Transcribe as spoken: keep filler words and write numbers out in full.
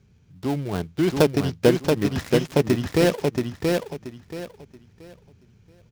d'au moins deux satellites d'alpha satellitaires satellitaires satellitaires satellitaires